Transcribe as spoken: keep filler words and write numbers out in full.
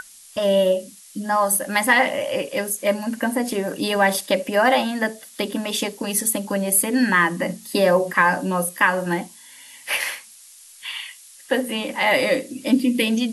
É, nossa, mas é, é, é- é muito cansativo. E eu acho que é pior ainda tu ter que mexer com isso sem conhecer nada, que é o ca- nosso caso, né? Tipo assim, é, eu- a gente entende